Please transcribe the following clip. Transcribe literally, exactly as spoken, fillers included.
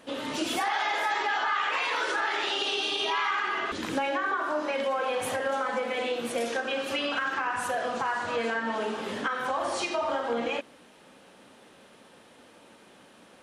Și să-l lăsăm deoparte dușmănia. Noi n-am avut nevoie să luăm adeverințe, că viețuim acasă, în patrie la noi. Am fost și vom rămâne